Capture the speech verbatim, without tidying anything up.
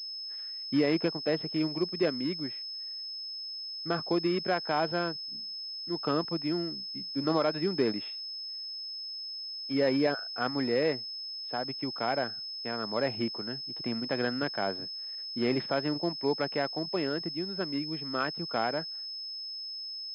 E aí o que acontece é que um grupo de amigos marcou de ir para casa no campo de um, de, do namorado de um deles. E aí a, a mulher sabe que o cara que ela namora é rico, né? E que tem muita grana na casa. E aí eles fazem um complô para que a acompanhante de um dos amigos mate o cara